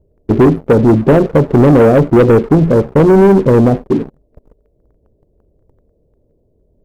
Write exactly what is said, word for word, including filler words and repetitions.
that you don't have to memorize whether things are feminine or masculine.